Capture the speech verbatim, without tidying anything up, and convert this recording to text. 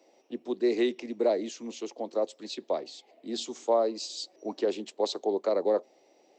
e poder reequilibrar isso nos seus contratos principais. Isso faz com que a gente possa colocar agora